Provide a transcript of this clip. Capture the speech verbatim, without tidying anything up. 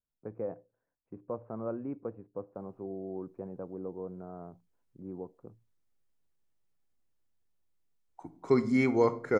Perché si spostano da lì, poi si spostano sul pianeta quello con eh, gli Ewok. Co- con gli Ewok